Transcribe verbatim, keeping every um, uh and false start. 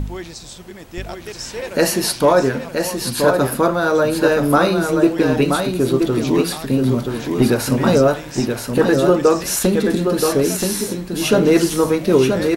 depois de se submeter à terceira... Essa história, essa história, de certa forma, ela ainda é mais independente do que as outras duas, que tem uma ligação maior, que é da Dylan Dog cento e trinta e seis, de janeiro de noventa e oito.